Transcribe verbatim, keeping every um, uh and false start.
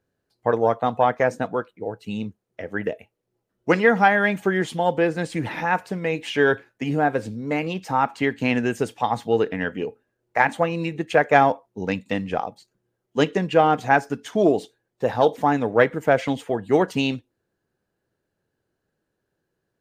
Part of the Locked On Podcast Network, your team every day. When you're hiring for your small business, you have to make sure that you have as many top-tier candidates as possible to interview. That's why you need to check out LinkedIn Jobs. LinkedIn Jobs has the tools to help find the right professionals for your team